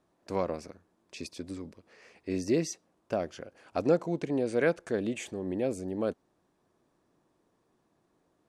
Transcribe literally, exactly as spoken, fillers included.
два раза чистит зубы. И здесь также. Однако утренняя зарядка лично у меня занимает